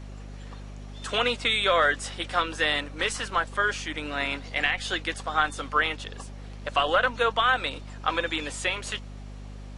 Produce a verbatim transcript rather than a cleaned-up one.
twenty-two yards, he comes in, misses my first shooting lane, and actually gets behind some branches. If I let him go by me, I'm going to be in the same situation